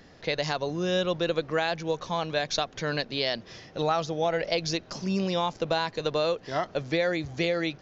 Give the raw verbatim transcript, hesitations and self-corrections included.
Okay, they have a little bit of a gradual convex upturn at the end. It allows the water to exit cleanly off the back of the boat. Yeah. A very, very